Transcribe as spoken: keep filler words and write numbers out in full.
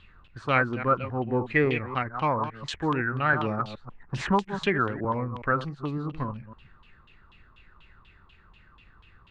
Besides the buttonhole bouquet and a high collar, he sported an eyeglass and smoked a cigarette while in the presence of his opponent.